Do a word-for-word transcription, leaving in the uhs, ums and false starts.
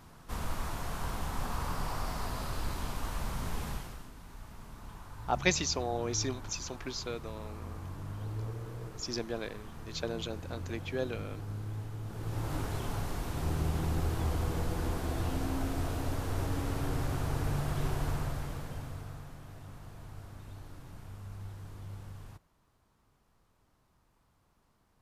Après, s'ils sont, et s'ils s'ils sont plus euh, dans, s'ils aiment bien les, les challenges int- intellectuels, euh,